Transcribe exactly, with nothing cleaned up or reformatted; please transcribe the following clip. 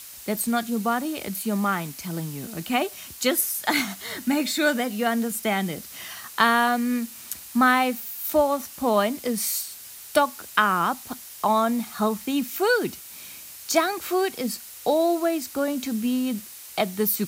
That's not your body, it's your mind telling you, okay? Just make sure that you understand it. Um, my fourth point is stock up on healthy food. Junk food is always going to be at the